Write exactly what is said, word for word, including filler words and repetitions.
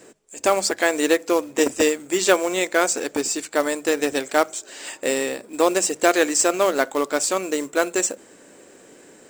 Estamos acá en directo desde Villa Muñecas, específicamente desde el C A P S, eh, donde se está realizando la colocación de implantes